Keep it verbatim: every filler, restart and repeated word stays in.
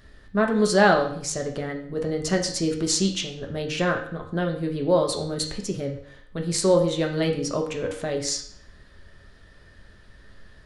"Mademoiselle," he said again, with an intensity of beseeching that made Jacques, not knowing who he was, almost pity him when he saw his young lady's obdurate face.